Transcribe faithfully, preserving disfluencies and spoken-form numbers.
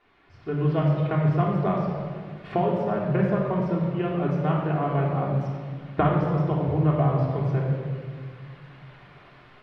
Wenn du sagst, ich kann mich samstags Vollzeit besser konzentrieren als nach der Arbeit abends, dann ist das doch ein wunderbares Konzept.